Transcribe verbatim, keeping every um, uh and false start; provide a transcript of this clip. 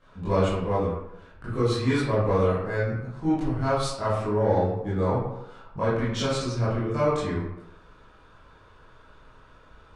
Blige, my brother, because he is my brother, and who perhaps, after all, you know, might be just as happy without you.